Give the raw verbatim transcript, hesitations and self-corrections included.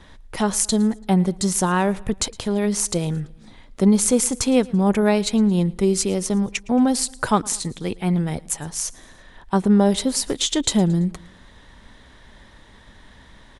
custom, and the desire of particular esteem, the necessity of moderating the enthusiasm which almost constantly animates us, are the motives which determine